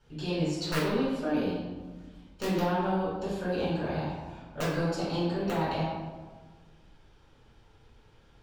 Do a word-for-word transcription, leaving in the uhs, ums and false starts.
Again, it's totally free. Then download the free Anchor app or go to anchor dot app